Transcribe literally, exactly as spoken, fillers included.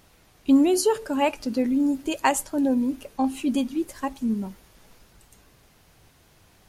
Une mesure correcte de l'unité astronomique en fut déduite rapidement.